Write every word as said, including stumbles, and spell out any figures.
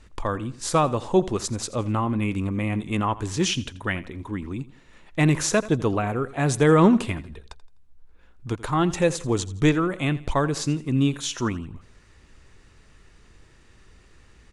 Party saw the hopelessness of nominating a man in opposition to Grant and Greeley and accepted the latter as their own candidate. The contest was bitter and partisan in the extreme.